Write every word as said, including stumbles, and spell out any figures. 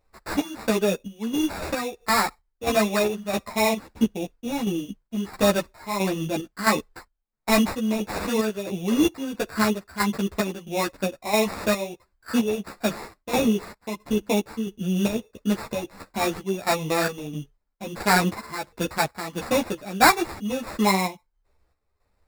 Please so that we show up in a way that calls people in instead of calling them out, and to make sure that we do the kind of contemplative work that also creates a space for people to make mistakes as we are learning and trying to have the tough conversations. And that is no small